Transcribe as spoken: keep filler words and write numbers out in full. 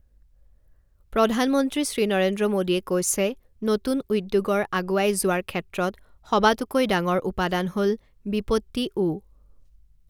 প্ৰধানমন্ত্ৰী শ্ৰী নৰেন্দ্ৰ মোদীয়ে কৈছে, নতুন উদ্যোগৰ আগুৱাই যোৱাৰ ক্ষেত্ৰত সবাতোকৈ ডাঙৰ উপাদান হ'ল বিপত্তি ও